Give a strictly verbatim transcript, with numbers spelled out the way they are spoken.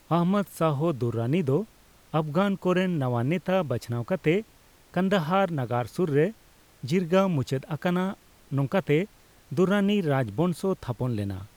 ᱟᱦᱢᱚᱫ ᱥᱟᱦᱚ ᱫᱩᱨᱨᱟᱱᱤ ᱫᱚ ᱟᱯᱷᱜᱟᱱ ᱠᱚᱨᱮᱱ ᱱᱟᱣᱟ ᱱᱮᱛᱟ ᱵᱟᱪᱷᱱᱟᱣ ᱠᱟᱛᱮ ᱠᱟᱱᱫᱟᱦᱟᱨ ᱱᱟᱜᱟᱨ ᱥᱩᱨ ᱨᱮ ᱡᱤᱨᱜᱟᱹ ᱢᱩᱪᱟᱹᱫ ᱟᱠᱟᱱᱟ, ᱱᱚᱝᱠᱟᱛᱮ ᱫᱩᱨᱨᱟᱱᱤ ᱨᱟᱡᱽᱵᱚᱝᱥᱚ ᱛᱷᱟᱯᱚᱱ ᱞᱮᱱᱟ ᱾